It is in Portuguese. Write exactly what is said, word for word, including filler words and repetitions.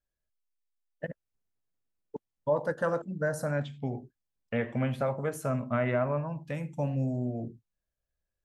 Volta aquela conversa, né? Tipo, é, como a gente estava conversando, a I A ela não tem como